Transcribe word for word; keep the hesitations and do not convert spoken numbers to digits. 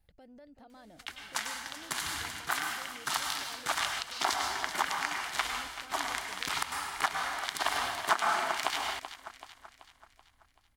गठबंधन थमां न